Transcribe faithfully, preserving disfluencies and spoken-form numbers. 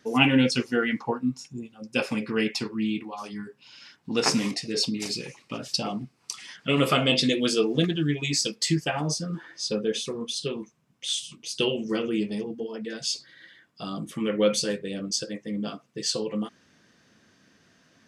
The liner notes are very important. You know, definitely great to read while you're listening to this music. But um, I don't know if I mentioned it was a limited release of two thousand, so they're sort of still still readily available, I guess. Um, from their website, they haven't said anything about they sold them out.